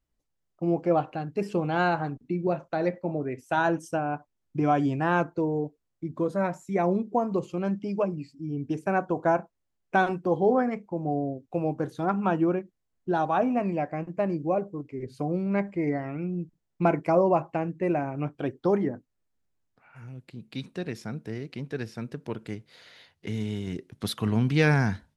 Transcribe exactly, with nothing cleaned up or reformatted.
como que bastante sonadas, antiguas, tales como de salsa, de vallenato y cosas así, aun cuando son antiguas y, y empiezan a tocar, tanto jóvenes como, como personas mayores la bailan y la cantan igual, porque son unas que han marcado bastante la, nuestra historia. Ah, qué, qué interesante, ¿eh? Qué interesante porque, eh, pues Colombia.